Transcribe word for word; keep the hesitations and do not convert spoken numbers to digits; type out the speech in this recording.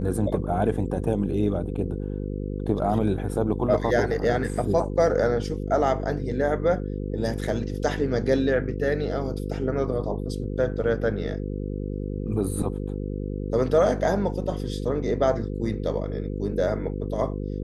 لازم تبقى عارف انت هتعمل ايه بعد كده، وتبقى عامل الحساب لكل آه، خطوة يعني يعني بتتنفذها. افكر انا اشوف العب انهي لعبه اللي هتخلي تفتح لي مجال لعب تاني، او هتفتح لي انا اضغط على الخصم بتاعي بطريقه تانية يعني. بالظبط. طب انت رايك اهم قطع في الشطرنج ايه بعد الكوين؟ طبعا يعني الكوين ده اهم قطعه.